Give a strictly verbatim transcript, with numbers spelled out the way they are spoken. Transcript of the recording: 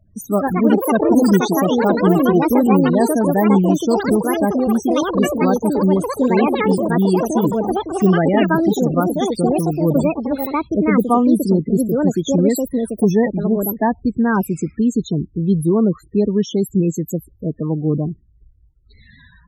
будет сотрудничать с штатными территориями для создания еще трехсот тысяч бесплатных мест в ди эс си с января две тысячи двадцать четвёртого года. Это дополнительные триста тысяч мест к уже двумстам пятнадцати тысячам, введенных в первые шесть месяцев этого года.